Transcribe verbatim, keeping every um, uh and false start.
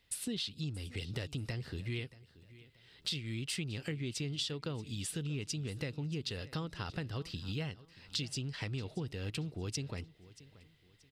四十亿美元的订单合约。至于去年二月间收购以色列晶圆代工业者高塔半导体一案，至今还没有获得中国监管。